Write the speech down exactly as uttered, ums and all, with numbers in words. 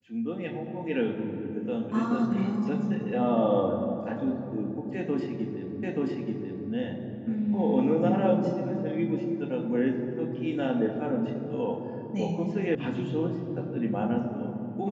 중동의 홍콩이라고 부르거든. 그래서 아 네. 전세 어 아주 그 국제 도시이기 때문에 도시이기 때문에 뭐 어느 음. 나라 음식을 즐기고 싶더라도 뭐 예를 들어 터키나 네팔 음식도 뭐 네. 그 속에 아주 좋은 식당들이 많아서 꼭